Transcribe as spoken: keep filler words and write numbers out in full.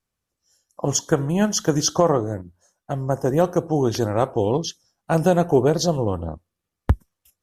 Els camions que discorreguen amb material que puga generar pols han d'anar coberts amb lona.